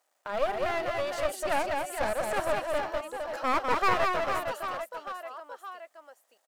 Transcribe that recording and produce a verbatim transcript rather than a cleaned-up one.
अयर्लैण्ड् देशस्य सरसः खापहारकमस्ति।